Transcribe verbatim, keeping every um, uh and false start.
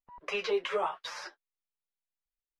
D J drops.